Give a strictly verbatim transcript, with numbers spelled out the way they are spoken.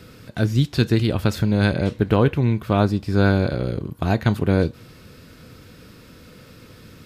also sieht tatsächlich auch, was für eine äh, Bedeutung quasi dieser äh, Wahlkampf oder